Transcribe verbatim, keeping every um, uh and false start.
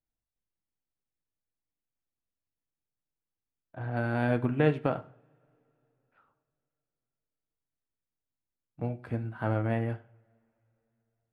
آه جلاش بقى. ممكن حمامية.